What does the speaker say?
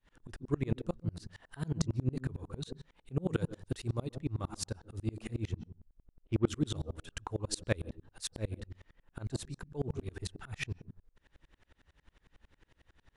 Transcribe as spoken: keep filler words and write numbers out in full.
with brilliant buttons and new knickerbockers, in order that he might be master of the occasion. He was resolved to call a spade a spade, and to speak boldly of his passion.